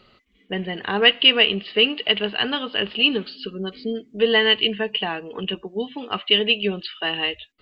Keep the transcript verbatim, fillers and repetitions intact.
Wenn sein Arbeitgeber ihn zwingt, etwas anderes als Linux zu benutzen, will Lennart ihn verklagen, unter Berufung auf die Religionsfreiheit.